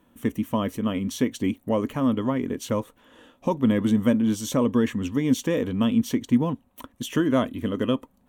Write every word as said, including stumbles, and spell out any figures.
fifty-five to nineteen sixty, while the calendar righted itself, Hogmanay was invented as the celebration was reinstated in nineteen sixty-one. It's true that, you can look it up.